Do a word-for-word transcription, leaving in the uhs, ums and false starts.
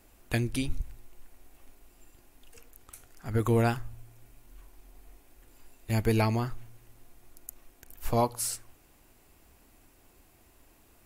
टंकी, यहाँ पे घोड़ा, यहाँ पे लामा, फॉक्स,